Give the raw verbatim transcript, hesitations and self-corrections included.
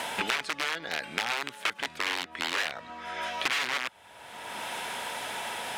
once again at nine fifty-three p m